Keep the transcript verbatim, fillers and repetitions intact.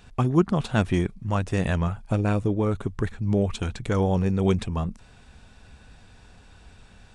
I would not have you, my dear Emma, allow the work of brick and mortar to go on in the winter months.